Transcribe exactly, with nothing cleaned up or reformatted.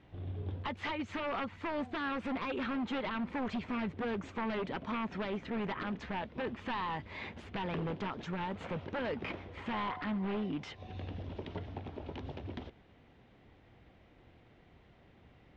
A total of four thousand eight hundred forty-five books followed a pathway through the Antwerp Book Fair, spelling the Dutch words for book, fair and read.